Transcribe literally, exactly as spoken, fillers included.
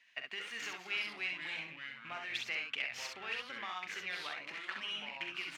This is a win-win-win Mother's Day gift. Spoil the moms in your life with clean, vegan